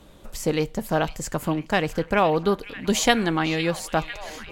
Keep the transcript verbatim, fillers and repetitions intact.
sig lite för att det ska funka riktigt bra. Och då, då känner man ju just att